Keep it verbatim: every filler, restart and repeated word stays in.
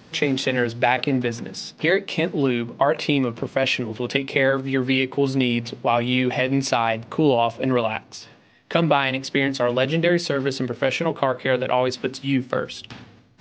Change Center is back in business. Here at Kent Lube, our team of professionals will take care of your vehicle's needs while you head inside, cool off, and relax. Come by and experience our legendary service and professional car care that always puts you first.